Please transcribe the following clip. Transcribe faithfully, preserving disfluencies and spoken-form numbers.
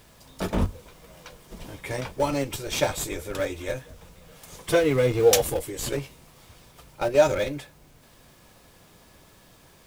Okay, one end to the chassis of the radio. Turn your radio off, obviously, and the other end